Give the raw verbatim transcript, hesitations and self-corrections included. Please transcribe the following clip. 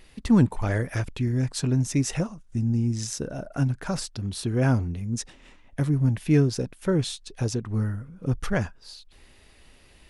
to inquire after your Excellency's health in these uh, unaccustomed surroundings. Everyone feels at first, as it were, oppressed.